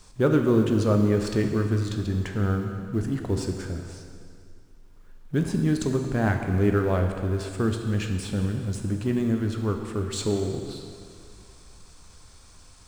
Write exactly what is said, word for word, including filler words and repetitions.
The other villages on the estate were visited in turn with equal success. Vincent used to look back in later life to this first mission sermon as the beginning of his work for souls.